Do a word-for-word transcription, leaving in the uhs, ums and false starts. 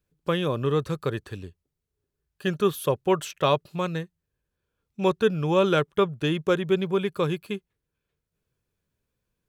ପାଇଁ ଅନୁରୋଧ କରିଥିଲି, କିନ୍ତୁ ସପୋର୍ଟ୍ ଷ୍ଟାଫ୍‌ମାନେ ମୋତେ ନୂଆ ଲ୍ୟାପ୍‌ଟପ୍ ଦେଇପାରିବେନି ବୋଲି କହିକି